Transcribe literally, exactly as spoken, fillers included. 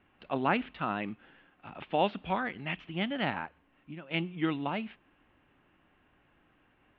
a lifetime uh, falls apart, and that's the end of that. You know, and your life